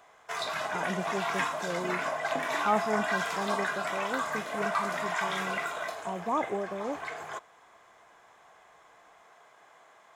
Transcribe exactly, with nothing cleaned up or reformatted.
Uh, and this is just very powerful and transformative for her, so she intends to join uh, that order.